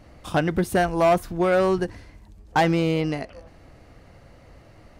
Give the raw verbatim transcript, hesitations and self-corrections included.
one hundred percent Lost World. I mean,